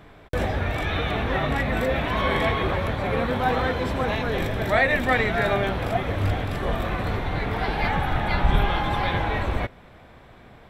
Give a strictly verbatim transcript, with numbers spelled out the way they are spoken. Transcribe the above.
Right in front of you, gentlemen.